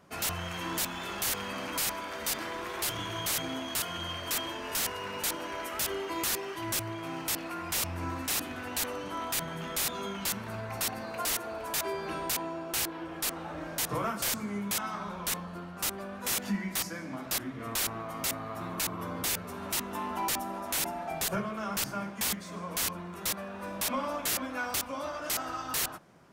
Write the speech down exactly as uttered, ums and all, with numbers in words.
돌아서니 나 기생만 그려 태어난 사기죠